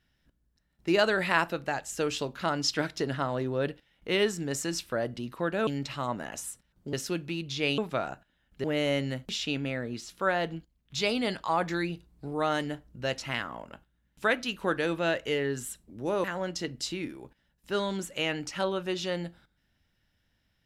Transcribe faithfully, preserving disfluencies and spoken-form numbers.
The other half of that social construct in Hollywood is Missus Fred D. Cordova Thomas. This would be Jane. When she marries Fred, Jane and Audrey run the town. Fred D. Cordova is, whoa, talented too. Films and television.